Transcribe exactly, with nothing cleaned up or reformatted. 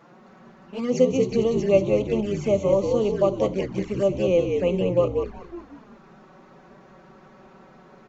University students graduating this year have also reported difficulty in finding work.